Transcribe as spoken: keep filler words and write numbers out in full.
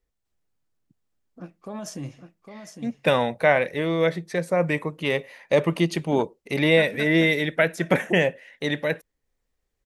Como assim? Então, cara, eu achei que você ia saber qual que é. É porque, tipo, ele é, ele, ele participa, ele participa